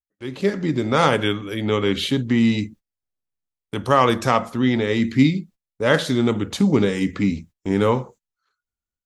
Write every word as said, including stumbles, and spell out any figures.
they can't be denied. You know, they should be. They're probably top three in the A P. They're actually the number two in the A P. You know,